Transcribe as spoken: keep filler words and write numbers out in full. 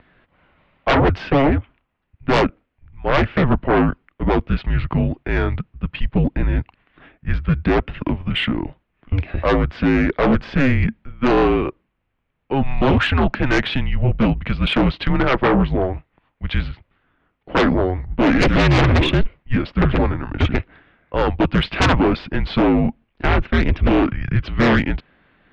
I would say that my favorite part about this musical and the people in it is the depth of the show. Okay. I would say I would say the emotional connection you will build, because the show is two and a half hours long, which is quite long. But is there an intermission? Yes, there's one intermission. Okay. Um, but there's ten of us, and so yeah, it's very intimate. It's very intimate.